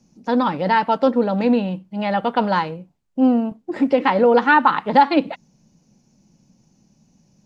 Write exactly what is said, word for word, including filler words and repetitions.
สักหน่อยก็ได้เพราะต้นทุนเราไม่มียังไงเราก็กำไรอืมจะขายโลละห้าบาทก็ได้